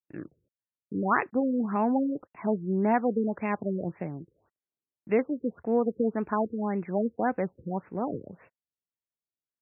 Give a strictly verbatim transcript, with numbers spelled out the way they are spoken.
Not doing homework has never been a capital offense. This is the school to prison pipeline dressed up as tough love.